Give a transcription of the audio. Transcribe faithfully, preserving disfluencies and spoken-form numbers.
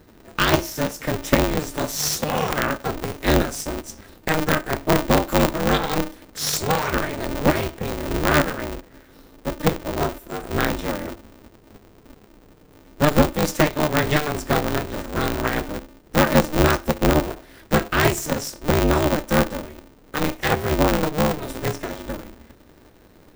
ISIS continues the slaughter of the innocents, and or Boko Haram slaughtering and raping and murdering the people of uh, Nigeria. The Houthis take over Yemen's government, just run rampant. There is nothing new. But ISIS, we know what they're doing. I mean, everyone in the world knows what these guys are doing.